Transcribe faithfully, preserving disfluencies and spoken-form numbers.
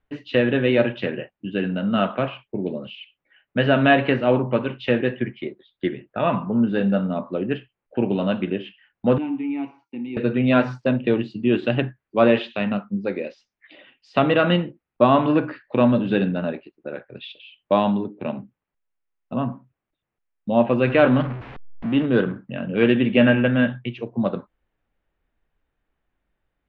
çevre ve yarı çevre üzerinden ne yapar? Kurgulanır. Mesela merkez Avrupa'dır, çevre Türkiye'dir gibi. Tamam mı? Bunun üzerinden ne yapılabilir? Kurgulanabilir. Modern dünya sistemi ya da dünya sistem teorisi diyorsa hep Wallerstein aklınıza gelsin. Semiramis bağımlılık kuramı üzerinden hareket eder arkadaşlar. Bağımlılık kuramı. Tamam mı? Muhafazakar mı? Bilmiyorum. Yani öyle bir genelleme hiç okumadım.